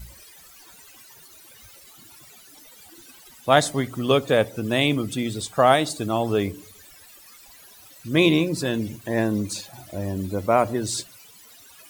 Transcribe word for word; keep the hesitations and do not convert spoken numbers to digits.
Last week we looked at the name of Jesus Christ and all the meanings and and and about His